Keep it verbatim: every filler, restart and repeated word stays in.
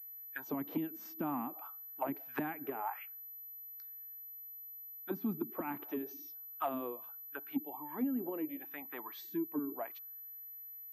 And so I can't stop like that guy. This was the practice of the people who really wanted you to think they were super righteous.